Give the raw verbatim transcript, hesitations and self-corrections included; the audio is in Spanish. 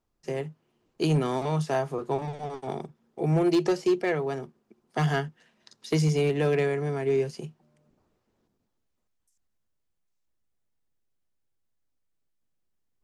hacer. Y no, o sea, fue como un mundito así, pero bueno, ajá. Sí, sí, sí, logré verme Mario yo sí.